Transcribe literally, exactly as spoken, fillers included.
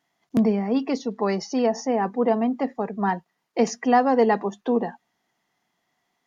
De ahí que su poesía sea puramente formal, esclava de la postura.